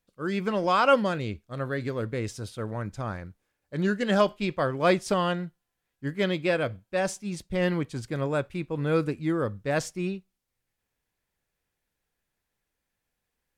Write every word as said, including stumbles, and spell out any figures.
or even a lot of money on a regular basis or one time. And you're going to help keep our lights on. You're going to get a besties pin, which is going to let people know that you're a bestie.